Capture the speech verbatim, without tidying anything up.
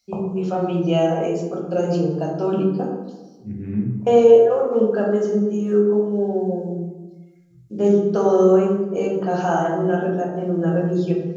Mi familia es por tradición católica, pero nunca me he sentido como del todo en- encajada en una, rela- en una religión.